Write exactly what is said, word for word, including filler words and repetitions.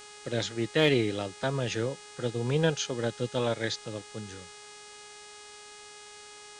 presbiteri i l'altar major predominen sobre tota la resta del conjunt.